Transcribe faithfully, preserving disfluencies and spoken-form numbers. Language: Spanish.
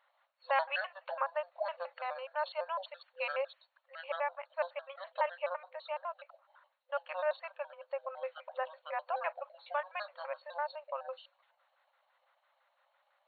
También tomando en cuenta que la reina cianote, que es ligeramente, está ligeramente cianótico. No quiere decir que el niño tenga una dificultad respiratoria, porque usualmente a veces nacen con los